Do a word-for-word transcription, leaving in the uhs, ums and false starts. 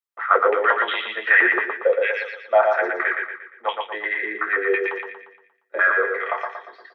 I got the message indicated that this matter could not be included in the classes.